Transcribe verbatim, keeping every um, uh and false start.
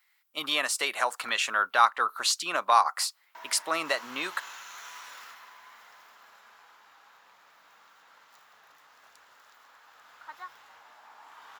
Indiana State Health Commissioner Doctor Christina Box explained that new...